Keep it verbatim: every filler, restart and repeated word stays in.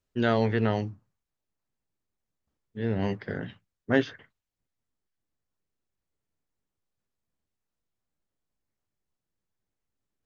Não, vi não. Vi não, cara. Mas,